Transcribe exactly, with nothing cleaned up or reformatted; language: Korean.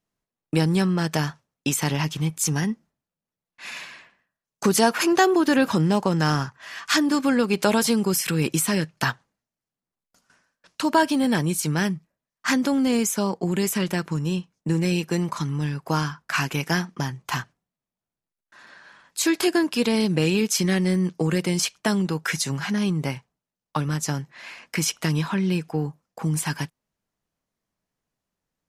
몇 년마다 이사를 하긴 했지만 고작 횡단보도를 건너거나 한두 블록이 떨어진 곳으로의 이사였다. 토박이는 아니지만 한 동네에서 오래 살다 보니 눈에 익은 건물과 가게가 많다. 출퇴근길에 매일 지나는 오래된 식당도 그중 하나인데 얼마 전 그 식당이 헐리고 공사가